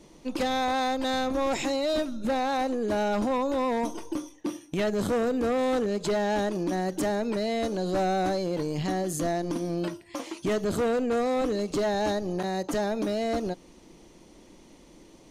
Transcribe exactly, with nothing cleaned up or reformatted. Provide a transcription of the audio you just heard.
كان محبا لهم يدخل الجنة من غير هزن يدخل الجنة من